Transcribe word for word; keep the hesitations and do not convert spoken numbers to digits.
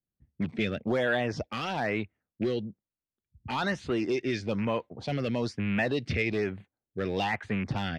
You feel it. Whereas I will, honestly, it is the mo- some of the most meditative, relaxing time.